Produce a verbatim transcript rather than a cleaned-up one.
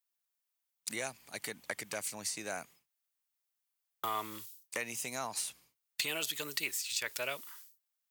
Yeah, I could I could definitely see that. Um, Anything else? Pianos Become the Teeth. Did you check that out?